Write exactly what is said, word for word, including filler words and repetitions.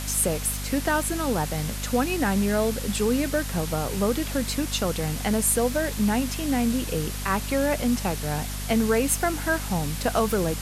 sixth, two thousand eleven, twenty-nine-year-old Julia Burkova loaded her two children in a silver nineteen ninety-eight Acura Integra and raced from her home to Overlake